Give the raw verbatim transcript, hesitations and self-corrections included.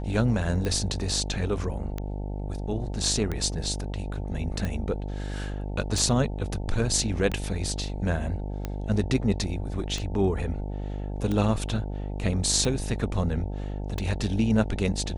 The young man listened to this tale of wrong with all the seriousness that he could maintain, but at the sight of the pursy, red-faced man and the dignity with which he bore him, the laughter came so thick upon him that he had to lean up against it